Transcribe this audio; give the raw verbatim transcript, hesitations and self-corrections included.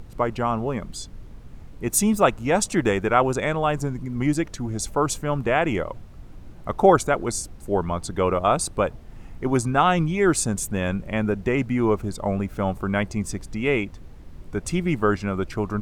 It's by John Williams. It seems like yesterday that I was analyzing the music to his first film, Daddy-O. Of course, that was four months ago to us, but it was nine years since then and the debut of his only film for nineteen sixty-eight, the T V version of the children's